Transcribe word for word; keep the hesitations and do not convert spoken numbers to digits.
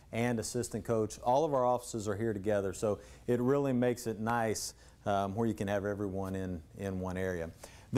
and assistant coach. All of our offices are here together, so it really makes it nice um, where you can have everyone in, in one area.